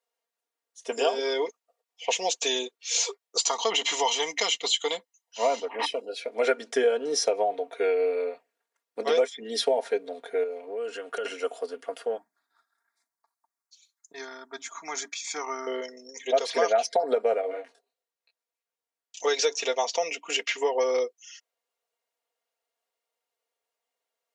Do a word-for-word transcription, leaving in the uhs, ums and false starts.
C'était bien. Et, ouais. Franchement, c'était c'était incroyable. J'ai pu voir G M K, je sais pas si tu connais. Ouais, bah bien sûr, bien sûr. Moi, j'habitais à Nice avant, donc... Euh... Moi, de ouais. base, je suis niçois, en fait, donc... Euh... Ouais, G M K, j'ai déjà croisé plein de fois. Et euh, bah, du coup, moi, j'ai pu faire euh, le ah, top il avait un stand là-bas, là, ouais. Ouais, exact, il avait un stand. Du coup, j'ai pu voir... Euh...